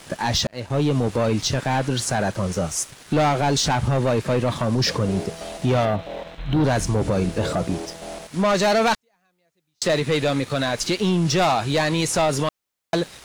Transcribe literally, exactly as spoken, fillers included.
اشعه های موبایل چقدر سرطانزاست. لااقل شبها وای فای را خاموش کنید یا دور از موبایل بخوابید. ماجرا وقتی اهمیت بیشتری پیدا می کند که اینجا یعنی سازمان